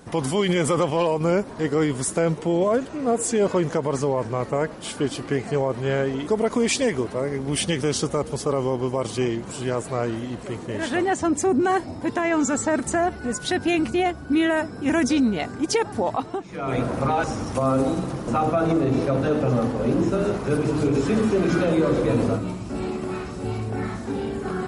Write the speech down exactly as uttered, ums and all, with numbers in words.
Podwójnie zadowolony jego i występu, a iluminacja choinka bardzo ładna, tak? Świeci pięknie, ładnie i tylko brakuje śniegu, tak? Jak był śnieg, to jeszcze ta atmosfera byłaby bardziej przyjazna i, i piękniejsza. Wrażenia są cudne, pytają za serce, jest przepięknie, mile i rodzinnie i ciepło. Dzisiaj wraz z wami zapalimy światełka na choince, żebyśmy wszyscy myśleli o świętach.